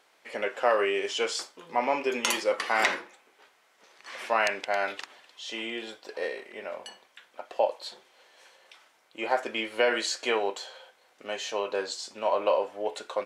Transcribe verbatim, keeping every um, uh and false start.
making a curry. It's just mm-hmm. my mum didn't use a pan, a frying pan. She used a you know a pot. You have to be very skilled. Make sure there's not a lot of water content